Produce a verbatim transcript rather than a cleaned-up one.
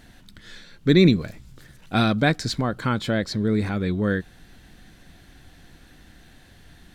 But anyway, uh, back to smart contracts and really how they work.